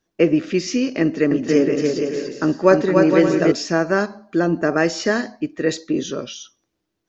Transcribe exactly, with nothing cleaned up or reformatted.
Edifici entre mitgeres, amb quatre nivells d'alçada, planta baixa i tres pisos.